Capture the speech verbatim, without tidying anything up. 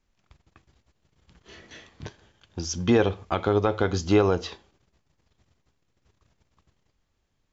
сбер а когда как сделать